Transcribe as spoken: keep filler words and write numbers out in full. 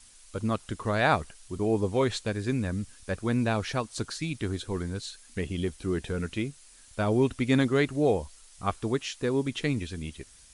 but not to cry out with all the voice that is in them, that when thou shalt succeed to his holiness, may he live through eternity, thou wilt begin a great war, after which there will be changes in Egypt.